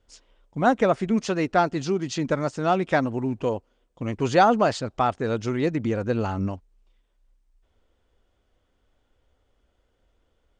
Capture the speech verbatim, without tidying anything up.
come anche la fiducia dei tanti giudici internazionali che hanno voluto con entusiasmo essere parte della giuria di birra dell'anno.